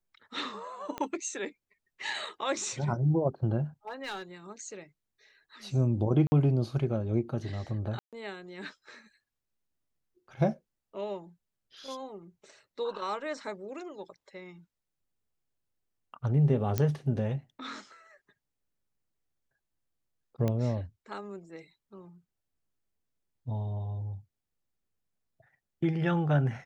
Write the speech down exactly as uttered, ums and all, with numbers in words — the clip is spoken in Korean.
확실해. 왜 확실해. 아닌 것 같은데? 아니야, 아니야. 확실해. 지금 머리 굴리는 소리가 여기까지 나던데? 아니야, 아니야. 그래? 어. 그럼 너 나를 잘 모르는 것 같아. 아닌데, 맞을 텐데. 그러면, 다음 문제. 어. 어, 일 년간